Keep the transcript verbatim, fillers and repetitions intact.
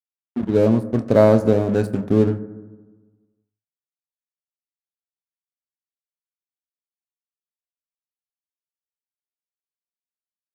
Digamos, por trás da da estrutura.